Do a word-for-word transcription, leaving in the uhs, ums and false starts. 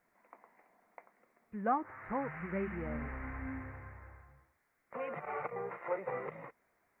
Blog Talk Radio.